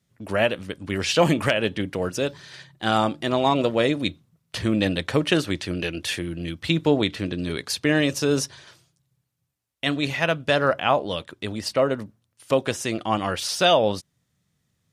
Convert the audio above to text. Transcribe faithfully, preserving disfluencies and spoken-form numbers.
grat- we were showing gratitude towards it. Um, and along the way, we tuned into coaches, we tuned into new people, we tuned into new experiences, and we had a better outlook. And we started focusing on ourselves.